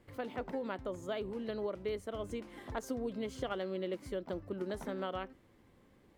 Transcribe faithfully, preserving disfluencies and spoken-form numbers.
فالحكومة تزاي هولن ورديس رغزيد أسوجنا الشغلة من الإلكسيون تنكلنا سمراك